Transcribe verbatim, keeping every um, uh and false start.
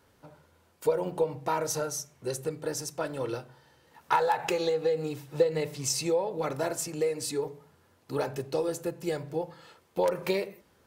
fueron comparsas de esta empresa española a la que le benefició guardar silencio durante todo este tiempo, porque